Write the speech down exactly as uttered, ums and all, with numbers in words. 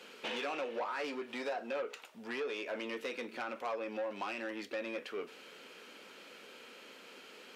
You don't know why he would do that note, really. I mean, you're thinking kind of probably more minor. He's bending it to a